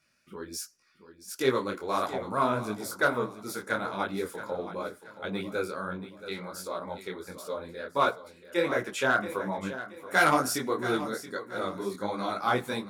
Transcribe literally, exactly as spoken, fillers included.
where he just, where he just gave up like a lot of home runs, and just kind of a, this is kind of odd year for Cole, but I think he does earn the game one start. I'm okay with him starting there. But getting back to Chapman for a moment, kind of hard to see what really uh, was going on. I think